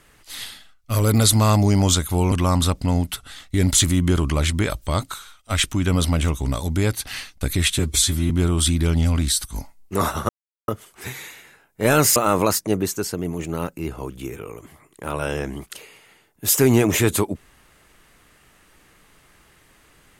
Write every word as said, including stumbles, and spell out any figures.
Ale dnes má můj mozek volno, hodlám zapnout jen při výběru dlažby a pak, až půjdeme s manželkou na oběd, tak ještě při výběru z jídelního lístku. No, já a vlastně byste se mi možná i hodil, ale stejně už je to